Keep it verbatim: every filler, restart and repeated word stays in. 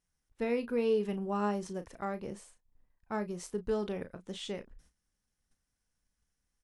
Very grave and wise looked Argus, Argus the builder of the ship.